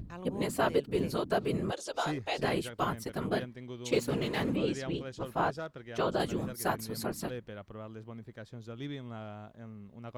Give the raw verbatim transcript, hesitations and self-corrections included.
इब्न साबित बिन जोता बिन मरज़बान पैदाइश पाँच सितंबर छह सौ निन्यानवे ईस्वी, वफात चौदह जून सात सौ सड़सठ।